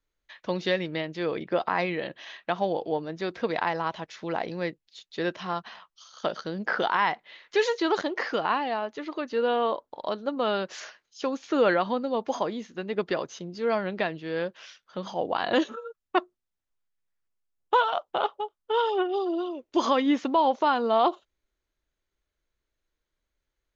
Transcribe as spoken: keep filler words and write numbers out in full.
同学里面就有一个 I 人，然后我我们就特别爱拉他出来，因为觉得他很很可爱，就是觉得很可爱啊，就是会觉得哦那么羞涩，然后那么不好意思的那个表情，就让人感觉很好玩。不好意思冒犯了。